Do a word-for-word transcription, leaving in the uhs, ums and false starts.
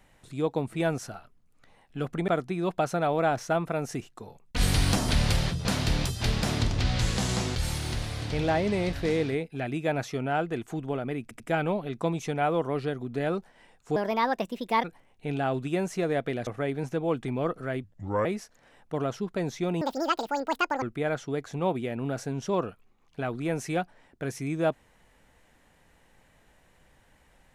dio confianza. Los primeros partidos pasan ahora a San Francisco. En la N F L, la Liga Nacional del Fútbol Americano, el comisionado Roger Goodell fue ordenado a testificar en la audiencia de apelación de los Ravens de Baltimore, Ray Rice, por la suspensión indefinida que le fue impuesta por golpear a su exnovia en un ascensor. La audiencia, presidida